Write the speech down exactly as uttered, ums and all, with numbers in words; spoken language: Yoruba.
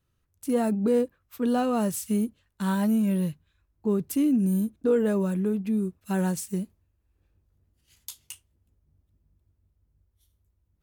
tí a gbé fúláwà sí àárín rẹ̀ kò tíì ní ló rẹwà lójú fèrèsé.